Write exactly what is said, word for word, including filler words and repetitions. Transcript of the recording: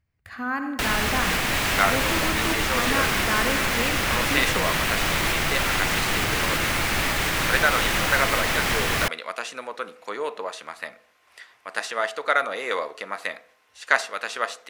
खानガルダン、ガルドの年齢表示がこの聖書は私について証ししているものです。それなのにあなた方は痛みを負うために私のもとに来ようとはしません。私は人からの栄誉は受けません。しかし私は知って